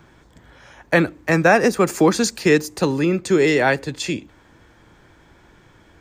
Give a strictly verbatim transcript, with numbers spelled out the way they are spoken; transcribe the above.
And, and that is what forces kids to lean to A I to cheat.